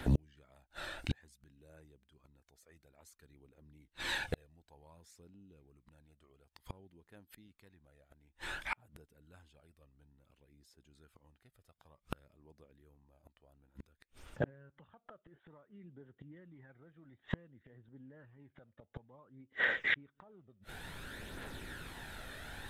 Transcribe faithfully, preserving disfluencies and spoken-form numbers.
موجعة لحزب الله. يبدو أن التصعيد العسكري والأمني متواصل ولبنان يدعو للتفاوض، وكان في كلمة يعني حادة اللهجة أيضا من الرئيس جوزيف عون. كيف تقرأ الوضع اليوم أنطوان من عندك؟ تخطط إسرائيل باغتيالها الرجل الثاني في حزب الله هيثم طبطبائي في قلب